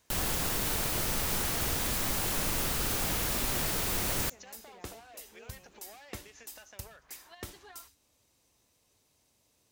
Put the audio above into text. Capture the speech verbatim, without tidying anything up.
We don't need to put wire. This is doesn't work.